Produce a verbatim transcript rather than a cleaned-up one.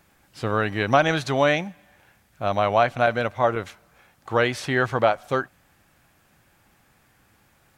So very good. My name is Dwayne. Uh, my wife and I have been a part of Grace here for about thirteen